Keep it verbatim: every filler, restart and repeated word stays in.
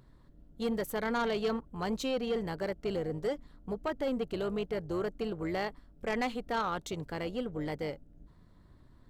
இந்த சரணாலயம் மஞ்சேரியல் நகரத்திலிருந்து முப்பத்தைந்து கிலோமீட்டர் தூரத்தில் உள்ள பிரணஹிதா ஆற்றின் கரையில் உள்ளது.